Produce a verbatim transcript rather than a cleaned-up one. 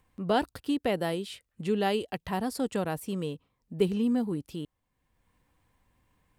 برق کی پیدائش جولائی اٹھارہ سو چوراسی میں دہلی میں ہوئی تھی ۔